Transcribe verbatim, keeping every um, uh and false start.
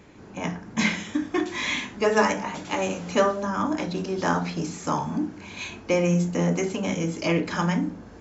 Yeah. Because I, I, I till now I really love his song. That is the the singer is Eric Carmen.